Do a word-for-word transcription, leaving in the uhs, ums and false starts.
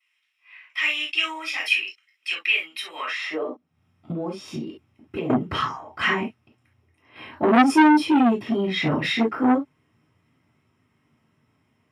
他一丢下去就变作蛇，母喜便跑开。我们先去听一首诗歌。